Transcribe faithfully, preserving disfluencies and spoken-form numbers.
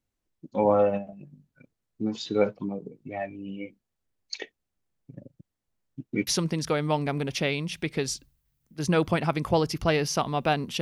وفي نفس الوقت ما- يعني If something's going wrong, I'm going to change, because there's no point having quality players sat on my bench